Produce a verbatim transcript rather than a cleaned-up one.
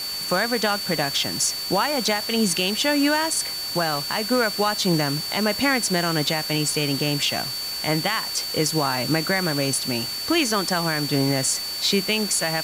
Forever Dog Productions. Why a Japanese game show, you ask? Well, I grew up watching them, and my parents met on a Japanese dating game show. And that is why my grandma raised me. Please don't tell her I'm doing this. She thinks I have